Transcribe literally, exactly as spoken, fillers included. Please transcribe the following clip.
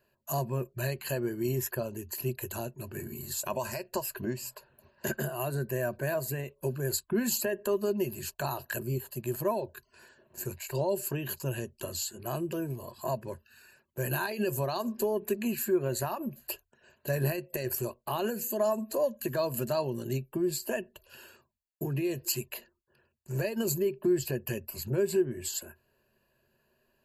Aber wir haben keinen Beweis gehabt, jetzt liegt halt noch Beweis. Aber hat er es gewusst? Also der Herr Berset, ob er es gewusst hat oder nicht, ist gar keine wichtige Frage. Für die Strafrichter hat das eine andere Sache. Aber wenn einer verantwortlich ist für ein Amt, dann hat er für alles Verantwortung, auch für das, was er nicht gewusst hat. Und jetzt, wenn er es nicht gewusst hat, hätte er es müssen wissen.